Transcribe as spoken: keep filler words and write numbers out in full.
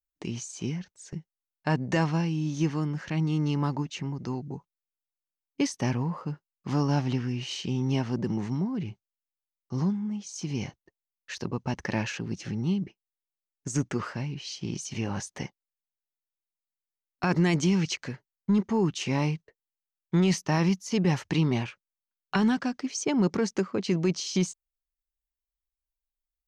Ты сердце, отдавая его на хранение могучему дубу. И старуха, вылавливающая неводом в море лунный свет, чтобы подкрашивать в небе затухающие звезды. Одна девочка не поучает, не ставит себя в пример. Она, как и все, мы просто хочет быть счастливой.